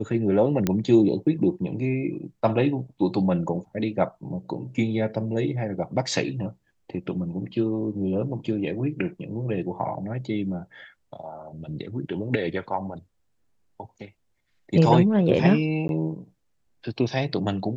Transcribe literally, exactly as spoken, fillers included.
đôi khi người lớn mình cũng chưa giải quyết được những cái tâm lý của tụi tụi mình, cũng phải đi gặp mà cũng chuyên gia tâm lý hay là gặp bác sĩ nữa, thì tụi mình cũng chưa, người lớn cũng chưa giải quyết được những vấn đề của họ, nói chi mà ờ, mình giải quyết được vấn đề cho con mình. Ok, thì Thì thôi đúng là tôi vậy đó. thấy tôi, tôi thấy tụi mình cũng